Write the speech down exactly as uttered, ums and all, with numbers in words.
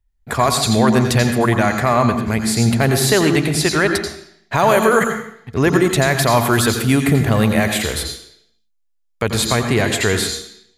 Costs more than ten forty dot com. It might seem kind of silly to consider it. However, Liberty Tax offers a few compelling extras. But despite the extras,